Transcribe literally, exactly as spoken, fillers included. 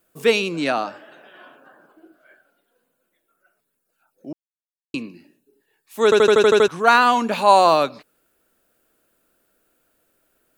Pennsylvania. For the groundhog.